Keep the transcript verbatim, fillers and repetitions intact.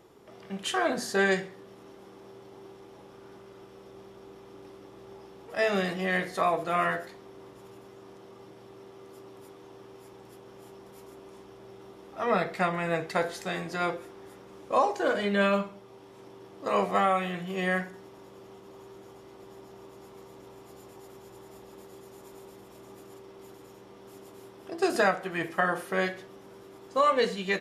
I'm trying to say mainly in here it's all dark. I'm gonna come in and touch things up. Ultimately, you know, little value in here. It doesn't have to be perfect, as long as you get